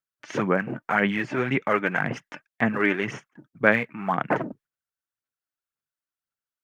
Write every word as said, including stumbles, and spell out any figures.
Suban are usually organized and released by month.